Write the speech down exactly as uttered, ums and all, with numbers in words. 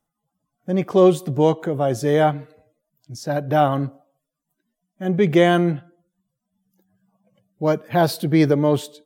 Then he closed the book of Isaiah and sat down and began what has to be the most